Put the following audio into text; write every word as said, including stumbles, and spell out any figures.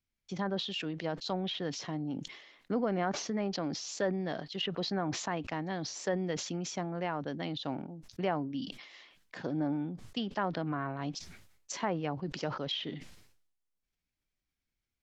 其他都是属于比较中式的餐饮。如果你要吃那种生的，就是不是那种晒干那种生的辛香料的那种料理，可能地道的马来菜肴会比较合适。